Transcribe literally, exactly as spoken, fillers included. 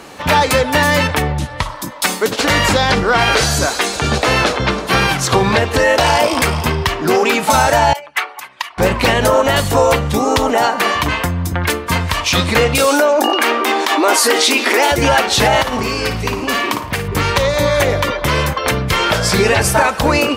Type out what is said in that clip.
Truths and rights. Scommetterei, lo rifarei, perché non è fortuna. Ci credi o no, ma se ci credi accenditi. Si resta qui